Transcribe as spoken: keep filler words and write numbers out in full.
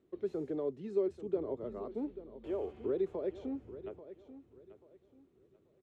Und genau die sollst du dann auch erraten. Jo. Ready for action?